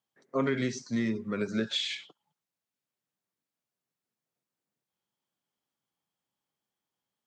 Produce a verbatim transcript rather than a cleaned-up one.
unreleased ليه ما نزلتش؟